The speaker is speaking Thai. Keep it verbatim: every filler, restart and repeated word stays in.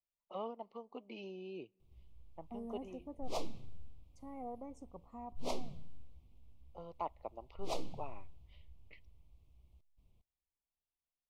เออน้ำผึ้งก็ดีน้ำเออแล้วผึ้งก็ดีฉันก็จะใช่แล้วได้สุขภาพด้วยเออตัดกับน้ำผึ้งดีกว่า